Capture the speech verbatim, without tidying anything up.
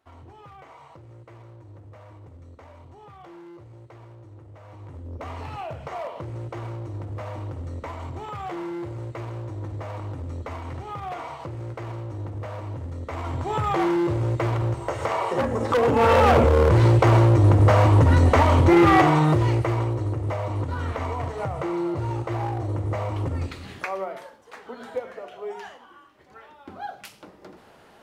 All right, put your steps up, please.